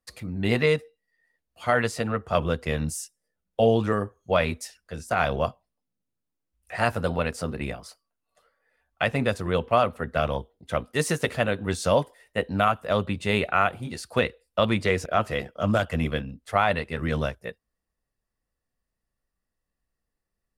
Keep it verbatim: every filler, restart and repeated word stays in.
committed, partisan Republicans, older, white, because it's Iowa, half of them wanted somebody else. I think that's a real problem for Donald Trump. This is the kind of result that knocked L B J out. He just quit. L B J said, okay, I'm not going to even try to get reelected.